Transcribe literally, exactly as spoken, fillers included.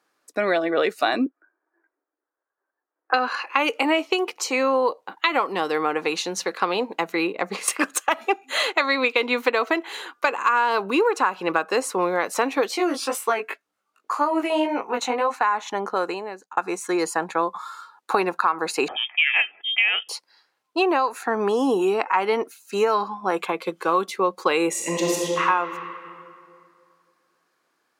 it's been really, really fun. Oh, I and I think too, I don't know their motivations for coming every every single time, every weekend you've been open. But uh, we were talking about this when we were at Centro too. It's just like clothing, which I know fashion and clothing is obviously a central point of conversation. You know, for me, I didn't feel like I could go to a place and just have